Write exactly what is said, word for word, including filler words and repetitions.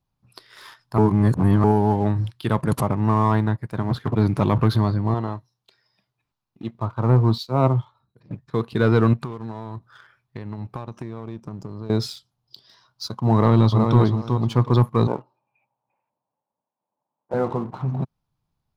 También me dijo que ir a preparar una vaina que tenemos que presentar la próxima semana. Y para acabar de ajustar, tengo que ir a hacer un turno en un partido ahorita, entonces está como grave el asunto y muchas cosas por hacer. Pero con, con